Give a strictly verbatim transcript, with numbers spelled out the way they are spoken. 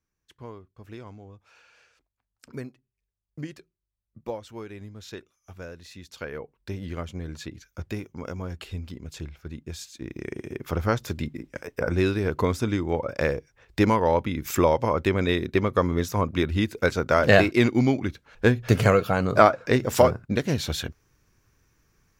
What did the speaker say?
på, på flere områder. Men mit buzzword inde i mig selv har været de sidste tre år, det er irrationalitet. Og det må, må jeg kendegive mig til, fordi jeg, for det første, fordi jeg, jeg levede det her kunstnerliv, hvor at det, man går op i, flopper, og det, man, det, man gør med venstre hånd, bliver et hit. Altså, der, ja. det er en umuligt. Ikke? Det kan du ikke regne ud. Ja, ikke? Og folk, ja. der kan jeg så selv.